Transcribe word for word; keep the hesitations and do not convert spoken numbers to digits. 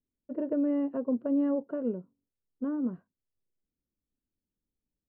Yo creo que me acompañe a buscarlo, nada más.